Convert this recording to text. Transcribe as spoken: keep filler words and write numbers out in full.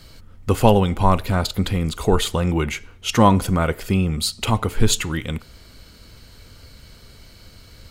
The following podcast contains coarse language, strong thematic themes, talk of history, and